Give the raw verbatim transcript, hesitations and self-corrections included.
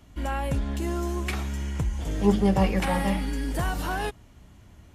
Thinking about your brother?